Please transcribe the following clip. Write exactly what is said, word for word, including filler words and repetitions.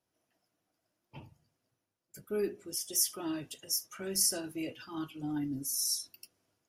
The group was described as pro-Soviet hardliners.